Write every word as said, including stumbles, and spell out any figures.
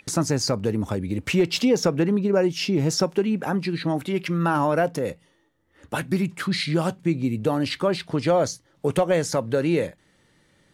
لیسانس حسابداری میخوای بگیری، پی اچ دی حسابداری میگیری برای چی؟ حسابداری همونجوری که شما گفتی یک مهارته، باید بری توش یاد بگیری. دانشگاهش کجاست؟ اتاق حسابداریه.